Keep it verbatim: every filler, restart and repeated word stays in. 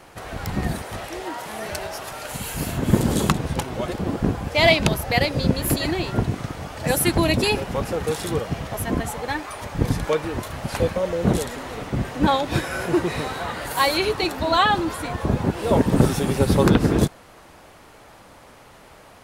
Pera aí, moço, pera aí, me, me ensina aí. Eu seguro aqui? Pode sentar e segurar. Posso sentar e segurar? Você pode soltar a mão também, se quiser. Não. Aí a gente tem que pular ou não precisa? Não, se você quiser só descer.